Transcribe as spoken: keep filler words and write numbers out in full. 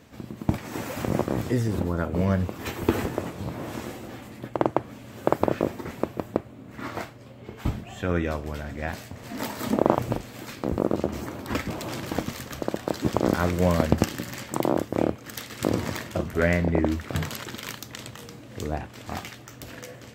This is what I wanted. Show y'all what I got. I won a brand new laptop.